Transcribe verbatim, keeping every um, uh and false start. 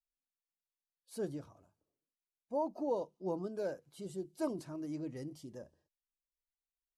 设计好了，包括我们的其实正常的一个人体的